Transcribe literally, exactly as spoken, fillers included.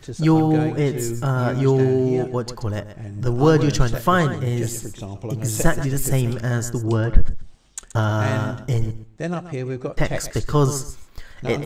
Your, it's, uh, your, what do you call it, the word you're trying to find is exactly the same as the word uh, in then up here we've got text, because it